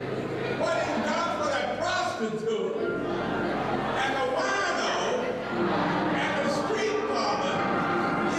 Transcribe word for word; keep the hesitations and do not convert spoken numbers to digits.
What is God for that prostitute and the wino and the street mother?